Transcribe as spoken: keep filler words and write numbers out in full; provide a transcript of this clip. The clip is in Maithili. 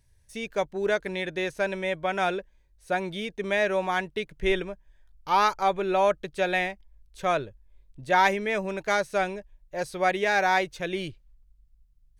ऋषि कपूरक निर्देशनमे बनल सङ्गीतमय रोमांटिक फिल्म 'आ अब लौट चलें' छल, जाहिमे हुनका सङ्ग ऐश्वर्या राय छलीह।